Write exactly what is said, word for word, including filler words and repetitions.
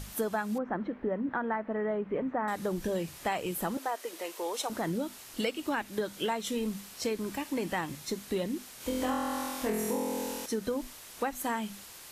Giờ vàng mua sắm trực tuyến Online Friday diễn ra đồng thời tại sáu mươi ba tỉnh, thành phố trong cả nước. Lễ kích hoạt được livestream trên các nền tảng trực tuyến TikTok, Facebook, YouTube, website.